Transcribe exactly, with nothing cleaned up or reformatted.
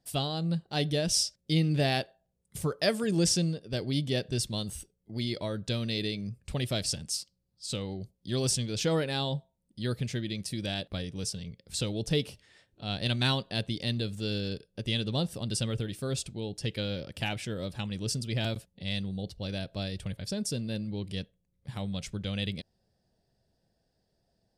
thon, I guess, in that for every listen that we get this month, we are donating twenty-five cents. So you're listening to the show right now, you're contributing to that by listening. So we'll take uh, an amount at the end of the at the end of the month on December thirty-first. We'll take a, a capture of how many listens we have, and we'll multiply that by twenty-five cents, and then we'll get how much we're donating.